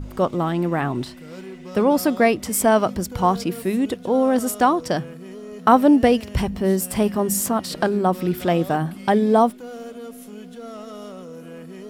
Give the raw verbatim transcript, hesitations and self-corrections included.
got lying around. They're also great to serve up as party food or as a starter. Oven-baked peppers take on such a lovely flavour. I love